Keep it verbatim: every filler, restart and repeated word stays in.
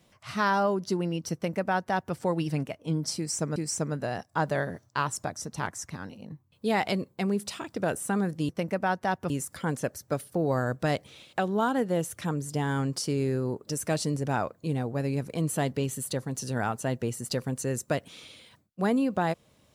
How do we need to think about that before we even get into some of, some of the other aspects of tax accounting? Yeah, and, and we've talked about some of the think about that these concepts before, but a lot of this comes down to discussions about, you know, whether you have inside basis differences or outside basis differences. But when you buy